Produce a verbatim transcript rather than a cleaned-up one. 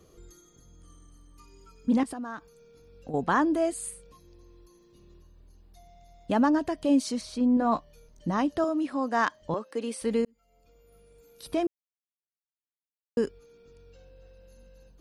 皆様、お晩です。山形県出身の内藤美穂がお送りする来てみる